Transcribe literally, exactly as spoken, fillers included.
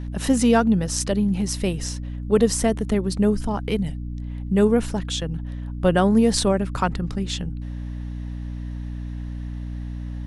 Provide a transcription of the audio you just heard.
A physiognomist studying his face would have said that there was no thought in it, no reflection, but only a sort of contemplation.